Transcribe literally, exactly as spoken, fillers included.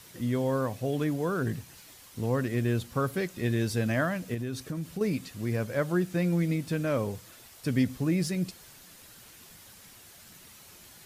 your holy word. Lord, it is perfect, it is inerrant, it is complete. We have everything we need to know to be pleasing to